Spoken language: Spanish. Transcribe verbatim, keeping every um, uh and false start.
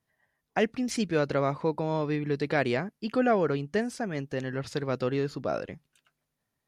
Al principio trabajó como bibliotecaria y colaboró intensamente en el observatorio de su padre.